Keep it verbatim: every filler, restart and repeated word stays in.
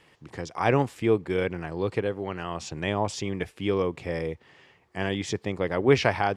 because I don't feel good, and I look at everyone else and they all seem to feel okay. And I used to think, like, I wish I had